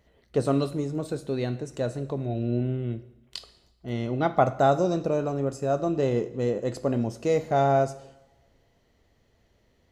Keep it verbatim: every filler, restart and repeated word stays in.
que son los mismos estudiantes que hacen como un, eh, un apartado dentro de la universidad donde eh, exponemos quejas.